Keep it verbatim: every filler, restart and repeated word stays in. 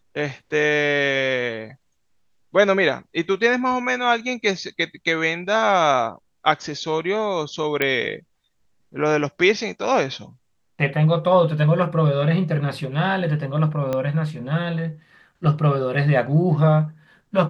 Este, bueno, mira, ¿y tú tienes más o menos alguien que, se- que, que venda accesorios sobre lo de los piercing y todo eso? Te tengo todo, te tengo los proveedores internacionales, te tengo los proveedores nacionales, los proveedores de aguja, los